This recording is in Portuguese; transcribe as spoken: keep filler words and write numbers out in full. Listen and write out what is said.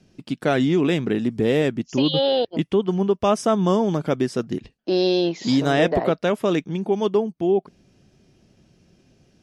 que caiu, lembra? Ele bebe tudo. Sim. E todo mundo passa a mão na cabeça dele. Isso, E na verdade. época até eu falei, me incomodou um pouco.